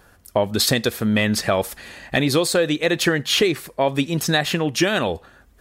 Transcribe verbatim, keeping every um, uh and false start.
of the Centre for Men's Health, and he's also the editor-in-chief of the International Journal.